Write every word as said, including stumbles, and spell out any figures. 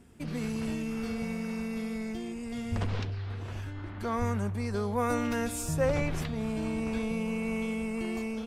Gonna be the one that saves me.